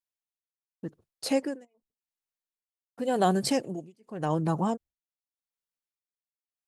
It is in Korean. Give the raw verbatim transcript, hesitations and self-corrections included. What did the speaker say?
그 최근에 그냥 나는 책 뭐 뮤지컬 나온다고 하